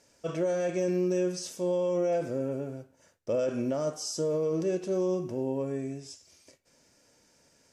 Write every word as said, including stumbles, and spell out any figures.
A dragon lives forever, but not so little boys.